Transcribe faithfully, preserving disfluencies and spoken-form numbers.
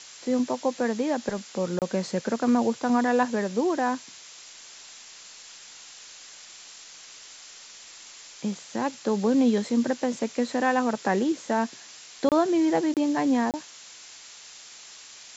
Estoy un poco perdida, pero por lo que sé, creo que me gustan ahora las verduras. Exacto, bueno, y yo siempre pensé que eso era las hortalizas. Toda mi vida viví engañada.